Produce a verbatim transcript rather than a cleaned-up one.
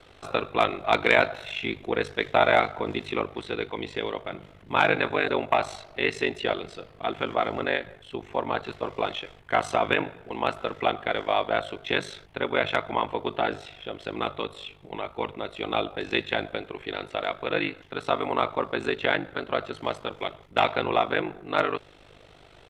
masterplan agreat și cu respectarea condițiilor puse de Comisia Europeană. Mai are nevoie de un pas esențial însă, altfel va rămâne sub forma acestor planșe. Ca să avem un masterplan care va avea succes, trebuie, așa cum am făcut azi și am semnat toți un acord național pe zece ani pentru finanțarea apărării, trebuie să avem un acord pe zece ani pentru acest masterplan. Dacă nu-l avem, n-are rost